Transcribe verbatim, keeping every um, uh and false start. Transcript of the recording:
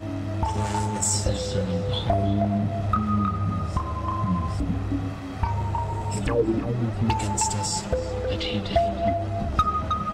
Against us, but he did.